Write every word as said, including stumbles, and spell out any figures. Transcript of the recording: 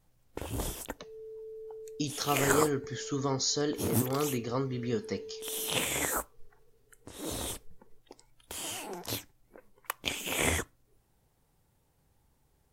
Il travailla le plus souvent seul et loin des grandes bibliothèques.